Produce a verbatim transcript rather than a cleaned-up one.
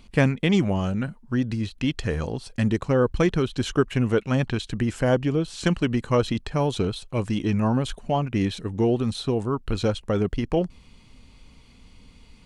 Can anyone read these details and declare Plato's description of Atlantis to be fabulous simply because he tells us of the enormous quantities of gold and silver possessed by the people?